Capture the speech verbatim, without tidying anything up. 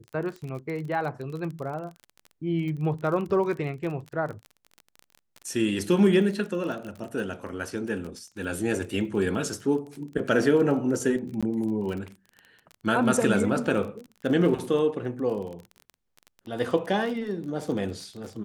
sino que ya la segunda temporada y mostraron todo lo que tenían que mostrar. Sí, estuvo muy bien hecha toda la, la parte de la correlación de los de las líneas de tiempo y demás. Estuvo, me pareció una, una serie muy, muy, muy buena. Más, ah, más que las demás, pero también me gustó, por ejemplo, la de Hawkeye, más o menos, más o